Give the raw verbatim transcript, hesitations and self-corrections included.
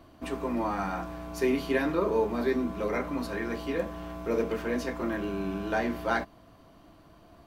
mucho como a seguir girando, o más bien lograr como salir de gira, pero de preferencia con el live act.